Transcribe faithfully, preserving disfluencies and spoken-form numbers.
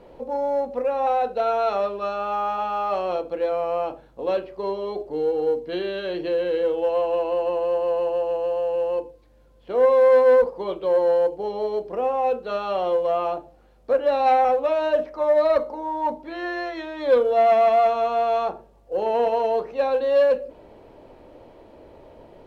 Продала, прялочку купила, всю худобу продала, прялочку купила. Ох, я лет